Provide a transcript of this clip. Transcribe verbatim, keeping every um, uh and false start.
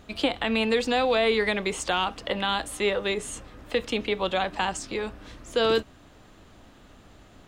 You can't, I mean, there's no way you're gonna be stopped and not see at least fifteen people drive past you. So